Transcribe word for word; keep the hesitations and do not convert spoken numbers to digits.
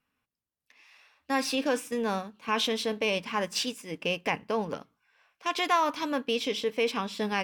那希克斯呢，他深深被他的妻子给感动了。他知道他们彼此是非常深爱